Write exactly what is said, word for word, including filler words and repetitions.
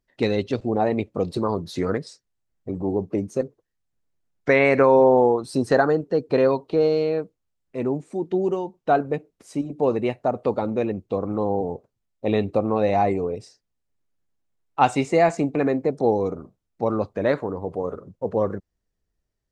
que de hecho es una de mis próximas opciones, el Google Pixel. Pero sinceramente creo que en un futuro tal vez sí podría estar tocando el entorno, el entorno de iOS. Así sea simplemente por, por los teléfonos o por, o por